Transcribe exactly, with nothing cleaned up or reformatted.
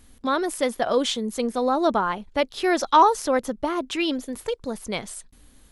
Mama says the ocean sings a lullaby that cures all sorts of bad dreams and sleeplessness.